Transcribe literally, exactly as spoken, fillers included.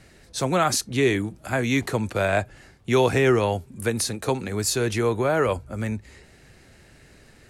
So I'm going to ask you how you compare your hero, Vincent Kompany, with Sergio Aguero. I mean,